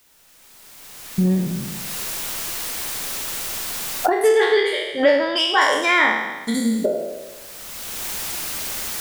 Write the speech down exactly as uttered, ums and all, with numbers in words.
ừ. Ôi, đừng nghĩ vậy nha.